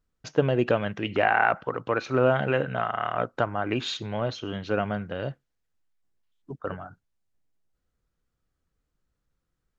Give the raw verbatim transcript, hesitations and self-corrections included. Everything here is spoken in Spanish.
este medicamento y ya, por, por eso le dan, le- no, está malísimo eso, sinceramente, ¿eh? Súper mal.